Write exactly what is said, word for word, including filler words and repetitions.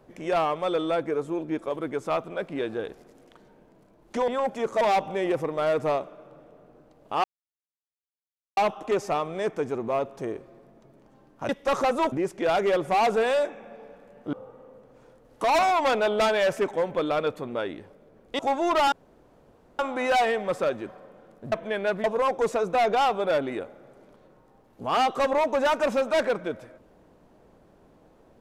किया अमल अल्लाह के रसूल की कब्र के साथ न किया जाए। क्यों कि आपने ये फरमाया था, आप, आपके सामने तजुर्बात थे। हदीस के आगे अल्फाज हैं, कौमन, अल्लाह ने ऐसे कौम पर लानत फरमाई है, कुबूर अंबिया मसाजिद, अपने नबी कब्रों को सजदागाह बना लिया, वहां कब्रों को जाकर सजदा करते थे।